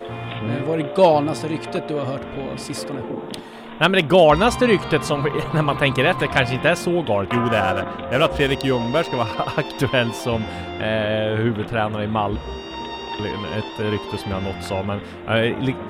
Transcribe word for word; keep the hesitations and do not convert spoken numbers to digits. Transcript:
Mm. Vad är det galnaste ryktet du har hört på sistone? Nej, men det galnaste ryktet som, när man tänker rätt, det kanske inte är så galet. Jo, det är det. Det är att Fredrik Ljungberg ska vara aktuell som eh, huvudtränare i Malmö. Ett rykte som jag har nått av. Men eh,